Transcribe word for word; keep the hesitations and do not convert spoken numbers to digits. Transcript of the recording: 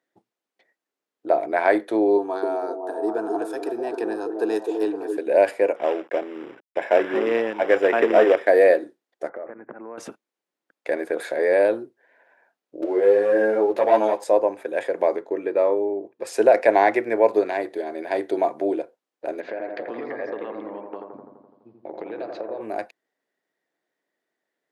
لأ، نهايته ما تقريبًا أنا فاكر إن هي كانت طلعت حلم في الآخر أو كان تخيُّل خيال، حاجة زي كده أيوه أيوه. خيال افتكرت. كانت هلوسة. كانت الخيال و وطبعًا هو اتصدم في الآخر بعد كل ده و بس لأ، كان عاجبني برضه نهايته، يعني نهايته مقبولة، لإن فعلًا كان في كلّنا حاجات اتصدمنا كتير والله. ما كلّنا اتصدمنا أكي